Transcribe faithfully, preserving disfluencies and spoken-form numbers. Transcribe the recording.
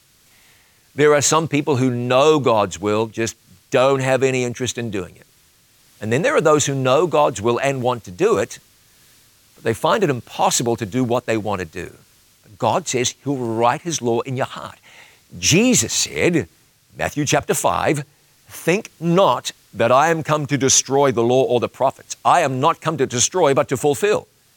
There are some people who know God's will, just don't have any interest in doing it. And then there are those who know God's will and want to do it, but they find it impossible to do what they want to do. God says He'll write His law in your heart. Jesus said, Matthew chapter five, think not that I am come to destroy the law or the prophets. I am not come to destroy, but to fulfill.